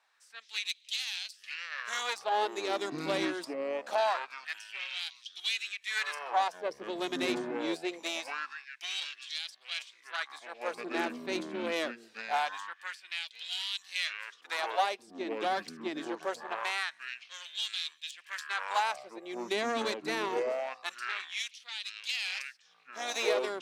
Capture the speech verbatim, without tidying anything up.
simply to guess who is on the other player's card. And so uh, the way that you do it is a process of elimination using these boards. You ask questions like, does your person have facial hair? Uh, does your person have blonde hair? Do they have light skin, dark skin? Is your person a man or a woman? Does your person have glasses? And you narrow it down until you try to guess who the other